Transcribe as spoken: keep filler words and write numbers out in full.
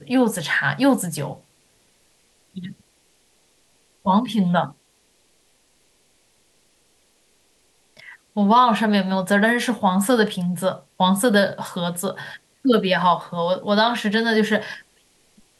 柚子茶、柚子酒，黄瓶的，我忘了上面有没有字儿，但是是黄色的瓶子，黄色的盒子，特别好喝。我我当时真的就是。